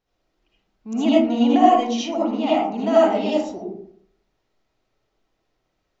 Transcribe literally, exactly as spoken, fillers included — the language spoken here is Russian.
Нет, мне не надо ничего менять, не надо резку.